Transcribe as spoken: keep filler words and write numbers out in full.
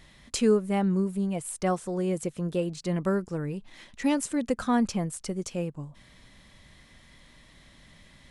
Two of them, moving as stealthily as if engaged in a burglary, transferred the contents to the table.